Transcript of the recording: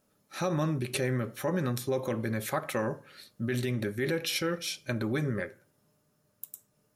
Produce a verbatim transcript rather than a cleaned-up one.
Hammond became a prominent local benefactor, building the village church and the windmill.